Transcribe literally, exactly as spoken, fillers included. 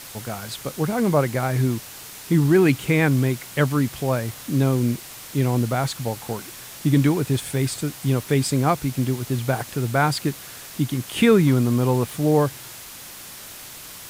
guys, but we're talking about a guy who he really can make every play known, you know, on the basketball court. He can do it with his face to, you know, facing up. He can do it with his back to the basket. He can kill you in the middle of the floor.